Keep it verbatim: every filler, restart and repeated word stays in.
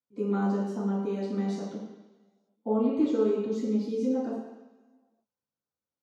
τη μάζα της αμαρτίας μέσα του. Όλη τη ζωή του συνεχίζει να καθ...